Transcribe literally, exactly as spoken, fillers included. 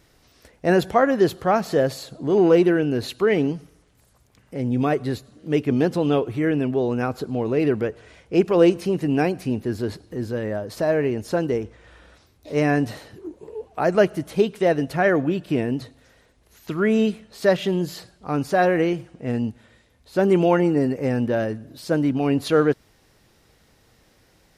And as part of this process, a little later in the spring, and you might just make a mental note here and then we'll announce it more later, but April eighteenth and nineteenth is a, is a uh, Saturday and Sunday. And I'd like to take that entire weekend, three sessions on Saturday and Sunday morning and, and uh, Sunday morning service.